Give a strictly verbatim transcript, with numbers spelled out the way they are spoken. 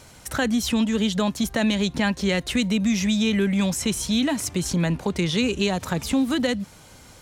Tradition du riche dentiste américain qui a tué début juillet le lion Cécile, spécimen protégé et attraction vedette.